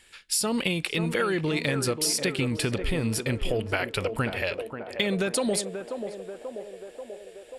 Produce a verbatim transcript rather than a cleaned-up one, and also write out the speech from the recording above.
Some ink invariably ends up sticking to the pins and pulled back to the printhead, and that's almost